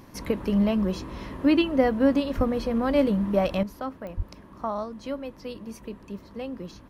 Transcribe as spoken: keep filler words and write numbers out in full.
scripting language within the Building Information Modeling B I M software called Geometric Descriptive Language.